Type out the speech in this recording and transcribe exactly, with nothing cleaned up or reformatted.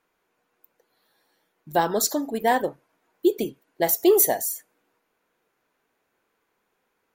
Vamos con cuidado. ¡ Piti, las pinzas!